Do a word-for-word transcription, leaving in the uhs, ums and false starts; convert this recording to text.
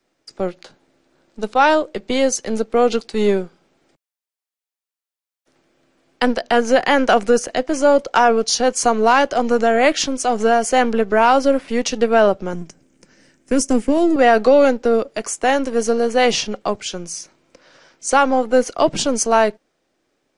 Export. The file appears in the project view. And at the end of this episode, I would shed some light on the directions of the assembly browser future development. First of all, we are going to extend visualization options. Some of these options, like